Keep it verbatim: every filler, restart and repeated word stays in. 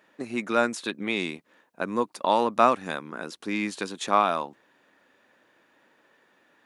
He glanced at me and looked all about him as pleased as a child.